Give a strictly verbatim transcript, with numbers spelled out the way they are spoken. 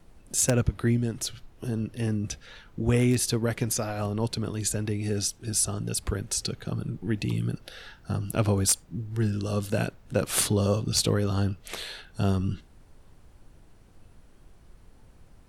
set up agreements and and ways to reconcile, and ultimately sending his his son, this prince, to come and redeem. And um, I've always really loved that that flow of the storyline. Um,